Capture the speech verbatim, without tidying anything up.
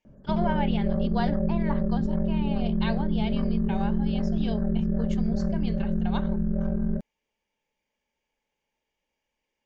todo va variando. Igual en las cosas que hago a diario en mi trabajo y eso, yo escucho música mientras trabajo.